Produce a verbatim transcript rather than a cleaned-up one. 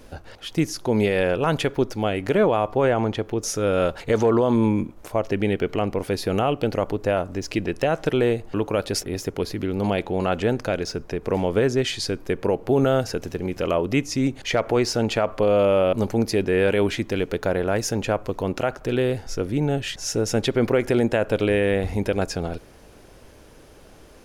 Știți cum e, la început mai greu, apoi am început să evoluăm foarte bine pe plan profesional pentru a putea deschide teatrele. Lucrul acesta este posibil numai cu un agent care să te promoveze și să te propună, să te trimită la audiții și apoi să înceapă, în funcție de reușitele pe care le ai, să înceapă contractele, să vină și să, să începem proiectele în teatrele internaționale.